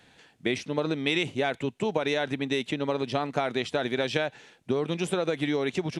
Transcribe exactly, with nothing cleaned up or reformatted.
beş numaralı Merih yer tuttu. Bariyer dibinde iki numaralı Can kardeşler viraja dördüncü sırada giriyor. iki buçuk